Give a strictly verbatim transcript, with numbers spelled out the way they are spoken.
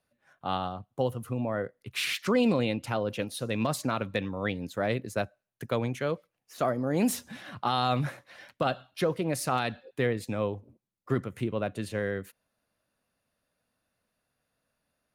uh, both of whom are extremely intelligent, so they must not have been Marines, right? Is that the going joke? Sorry, Marines. Um, but joking aside, there is no group of people that deserve